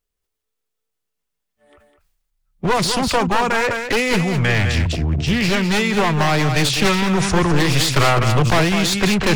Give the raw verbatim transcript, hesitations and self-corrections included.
O assunto agora é erro médico. De janeiro a maio deste ano foram registrados no país trinta e